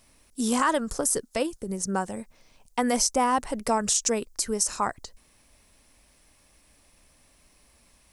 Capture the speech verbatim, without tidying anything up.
He had implicit faith in his mother, and the stab had gone straight to his heart.